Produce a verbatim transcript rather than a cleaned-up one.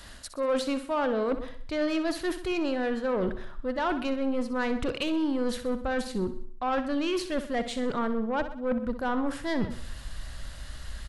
Scoresy followed till he was fifteen years old, without giving his mind to any useful pursuit, or the least reflection on what would become of him.